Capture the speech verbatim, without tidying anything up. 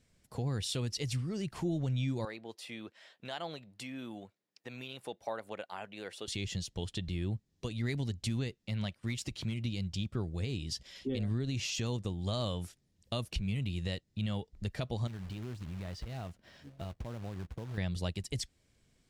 Of course. So it's it's really cool when you are able to not only do the meaningful part of what an auto dealer association is supposed to do, but you're able to do it and like reach the community in deeper ways yeah. and really show the love of community that, you know, the couple hundred dealers that you guys have, uh, part of all your programs, like it's it's